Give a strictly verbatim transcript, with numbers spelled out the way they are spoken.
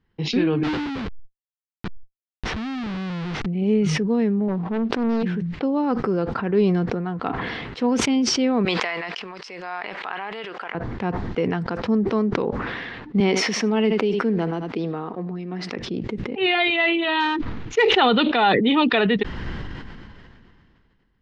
就労病そうなんですね。すごいもう本当にフットワークが軽いのとなんか挑戦しようみたいな気持ちがやっぱあられるからだってなんかトントンとね進まれていくんだなって今思いました聞いていて。やいやいや、千秋さんはどっか日本から出て